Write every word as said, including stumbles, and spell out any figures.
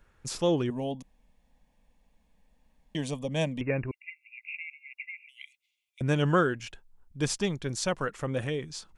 slowly rolled. The ears of the men began to and then emerged, distinct and separate from the haze.